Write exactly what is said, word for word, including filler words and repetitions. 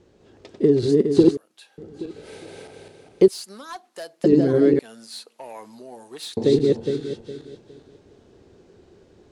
is different. It's not that the Americans are more risk-taking.